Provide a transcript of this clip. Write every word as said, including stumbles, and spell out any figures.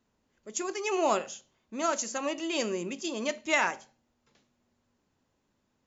Почему ты не можешь? Мелочи самые длинные, Митине нет пять.